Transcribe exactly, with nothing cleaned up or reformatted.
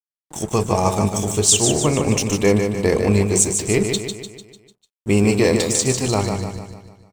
Gruppe waren Professoren und Studenten der Universität, wenige interessierte Laien.